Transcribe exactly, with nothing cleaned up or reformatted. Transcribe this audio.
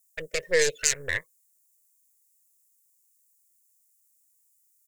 มันกระเทยคันนะ